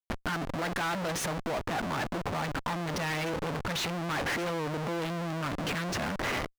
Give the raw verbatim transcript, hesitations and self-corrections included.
um, regardless of what that might look like on the day, or the pressure you might feel, or the bullying you might encounter.